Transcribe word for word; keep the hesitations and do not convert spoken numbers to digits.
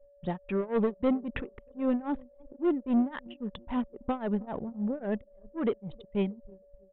But after all that's been betwixt you and us, it wouldn't be natural to pass it by without one word, would it, Mister Finn?"